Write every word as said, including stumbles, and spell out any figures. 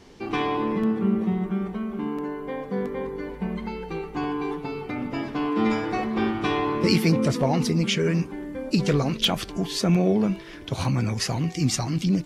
Ich finde das wahnsinnig schön, in der Landschaft aussen malen. Da kann man auch Sand im Sand hinein